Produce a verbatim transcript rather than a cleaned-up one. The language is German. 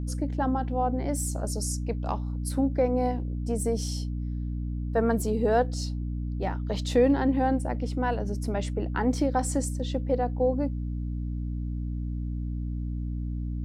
ausgeklammert worden ist. Also es gibt auch Zugänge, die sich, wenn man sie hört, ja, recht schön anhören, sag ich mal. Also zum Beispiel antirassistische Pädagogik.